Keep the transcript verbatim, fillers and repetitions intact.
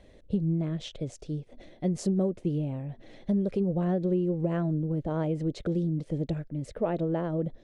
He gnashed his teeth, and smote the air, and looking wildly round with eyes which gleamed through the darkness, cried aloud,